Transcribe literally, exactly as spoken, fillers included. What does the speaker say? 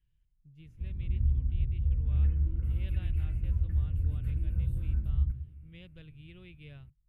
जिसलै मेरी छुट्टियें दी शुरुआत एयरलाइन आसेआ समान गोआने कन्नै होई तां में दलगीर होई गेआ।